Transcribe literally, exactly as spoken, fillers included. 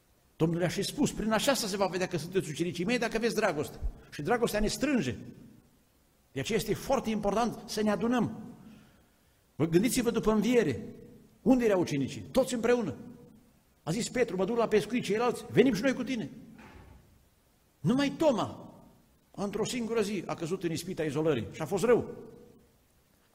Domnul le-a și spus, prin aceasta se va vedea că sunteți ucenicii mei dacă aveți dragoste. Și dragostea ne strânge. De aceea este foarte important să ne adunăm. Vă gândiți-vă după înviere. Unde erau ucenicii? Toți împreună. A zis Petru, mă duc la pescuit, ceilalți, venim și noi cu tine. Numai Toma, într-o singură zi, a căzut în ispita izolării și a fost rău.